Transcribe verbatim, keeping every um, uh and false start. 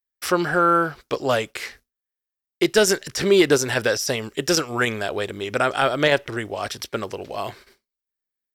from her, but like it doesn't, to me, it doesn't have that same, it doesn't ring that way to me, but I, I may have to rewatch. It's been a little while.